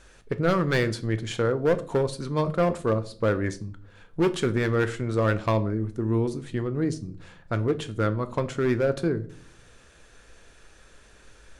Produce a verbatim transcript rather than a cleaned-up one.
It now remains for me to show what course is marked out for us by reason, which of the emotions are in harmony with the rules of human reason, and which of them are contrary thereto.